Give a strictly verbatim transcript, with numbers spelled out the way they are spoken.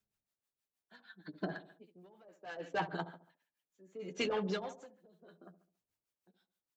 Bon, bah, ça ça c'est c'est l'ambiance.